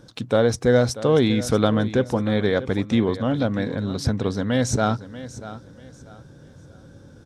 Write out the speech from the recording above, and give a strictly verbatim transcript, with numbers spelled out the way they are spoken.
quitar este gasto y solamente poner eh, aperitivos, ¿no? En la me- en los centros de mesa.